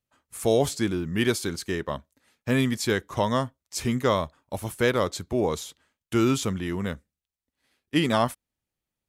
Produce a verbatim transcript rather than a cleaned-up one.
forestillede middagsselskaber. Han inviterer konger, tænkere og forfattere til bords, døde som levende. En aften